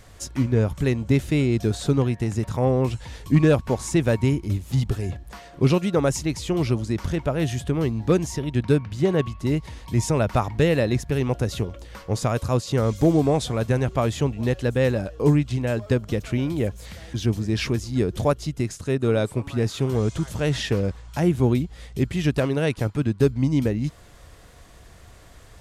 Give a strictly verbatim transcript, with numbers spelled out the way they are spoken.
Une heure pleine d'effets et de sonorités étranges, une heure pour s'évader et vibrer. Aujourd'hui dans ma sélection, je vous ai préparé justement une bonne série de dubs bien habités, laissant la part belle à l'expérimentation. On s'arrêtera aussi un bon moment sur la dernière parution du net label Original Dub Gathering. Je vous ai choisi trois titres extraits de la compilation toute fraîche Ivory, et puis je terminerai avec un peu de dub minimaliste.